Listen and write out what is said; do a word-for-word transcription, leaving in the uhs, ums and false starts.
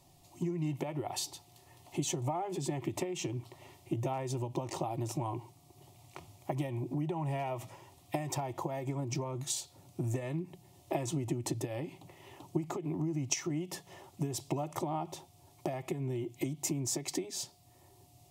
You need bed rest. He survives his amputation. He dies of a blood clot in his lung. Again, we don't have anticoagulant drugs then as we do today. We couldn't really treat this blood clot back in the eighteen sixties.